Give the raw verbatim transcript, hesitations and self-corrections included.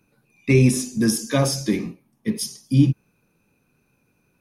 Tastes disgusting. It's eaten.